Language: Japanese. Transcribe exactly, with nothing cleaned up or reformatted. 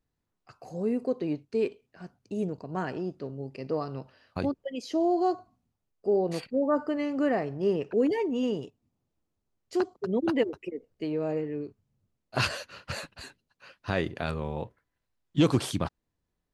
あ、こういうこと言ってあいいのか、まあいいと思うけど、あの、はい。本当に小学校の高学年ぐらいに、親にちょっと飲んでおけって言われる。はい。あの、よく聞きます。